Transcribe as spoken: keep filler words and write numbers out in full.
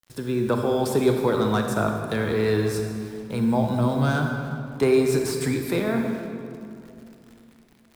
to be the whole city of Portland lights up. There is a Multnomah Days Street Fair.